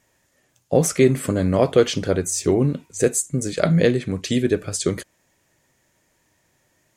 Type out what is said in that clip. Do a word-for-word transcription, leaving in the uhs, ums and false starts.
Ausgehend von der norddeutschen Tradition setzten sich allmählich Motive der Passion Christi